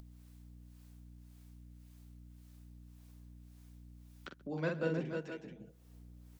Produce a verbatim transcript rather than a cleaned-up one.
ومات بدري.